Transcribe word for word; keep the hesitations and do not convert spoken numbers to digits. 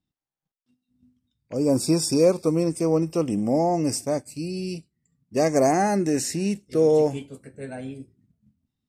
Oigan, sí es cierto, miren qué bonito limón está aquí. Ya grandecito. Chiquitos que te da ahí.